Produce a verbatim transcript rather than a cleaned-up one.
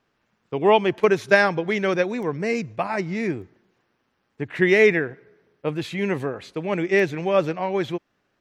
The world may put us down, but we know that we were made by you, the creator of this universe, the one who is and was and always will